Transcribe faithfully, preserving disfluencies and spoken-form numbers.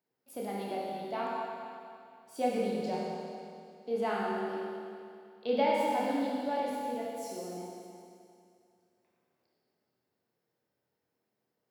se la negatività sia grigia, pesante ed esca ad ogni tua respirazione.